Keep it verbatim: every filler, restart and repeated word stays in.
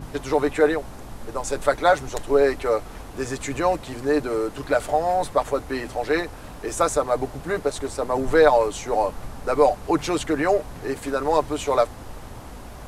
J'ai toujours vécu à Lyon. Et dans cette fac-là, je me suis retrouvé avec euh, des étudiants qui venaient de toute la France, parfois de pays étrangers. Et ça, ça m'a beaucoup plu parce que ça m'a ouvert sur euh, d'abord autre chose que Lyon et finalement un peu sur la